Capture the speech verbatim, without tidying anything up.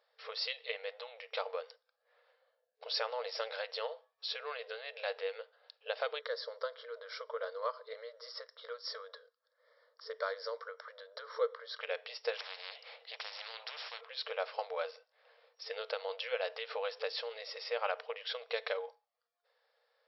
fossiles et émettent donc du carbone. Concernant les ingrédients, selon les données de l'ADEME, la fabrication d'un kilo de chocolat noir émet dix-sept kilos de C O deux. C'est par exemple plus de deux fois plus que la pistache vanille et quasiment douze fois plus que la framboise. C'est notamment dû à la déforestation nécessaire à la production de cacao.